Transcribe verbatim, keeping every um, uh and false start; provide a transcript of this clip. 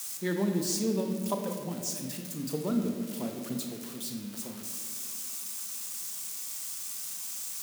We are going to seal them up at once and take them to London, replied the principal person in the class.